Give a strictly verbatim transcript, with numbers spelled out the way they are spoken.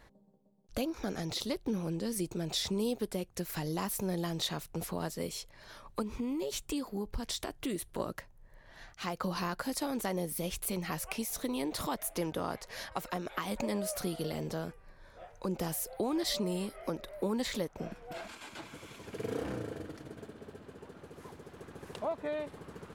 Denkt man an Schlittenhunde, sieht man schneebedeckte, verlassene Landschaften vor sich. Und nicht die Ruhrpottstadt Duisburg. Heiko Harkötter und seine sechzehn Huskies trainieren trotzdem dort, auf einem alten Industriegelände. Und das ohne Schnee und ohne Schlitten. Okay.